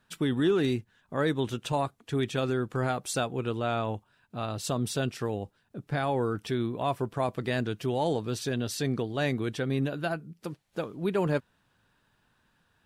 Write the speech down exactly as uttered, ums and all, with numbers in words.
we really are able to talk to each other, perhaps that would allow uh, some central power to offer propaganda to all of us in a single language. I mean, that the, the, we don't have